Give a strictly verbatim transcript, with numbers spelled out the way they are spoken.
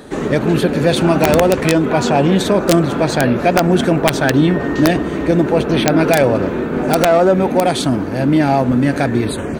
É como se eu tivesse uma gaiola criando passarinhos, soltando os passarinhos. Cada música é um passarinho, né, que eu não posso deixar na gaiola. A gaiola é o meu coração, é a minha alma, a minha cabeça.